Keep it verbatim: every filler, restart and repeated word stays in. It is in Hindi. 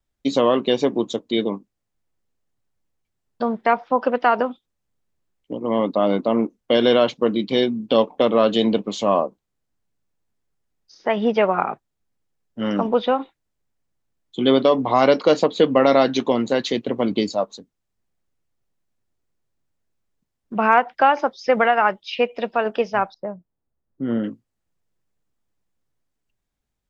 ये सवाल कैसे पूछ सकती है तुम? तुम टफ होके बता दो। चलो मैं बता देता हूँ। पहले राष्ट्रपति थे डॉक्टर राजेंद्र प्रसाद। सही जवाब। तुम हम्म। पूछो। चलिए बताओ, भारत का सबसे बड़ा राज्य कौन सा है क्षेत्रफल के हिसाब से? भारत का सबसे बड़ा राज्य क्षेत्रफल के हिसाब से। हम्म।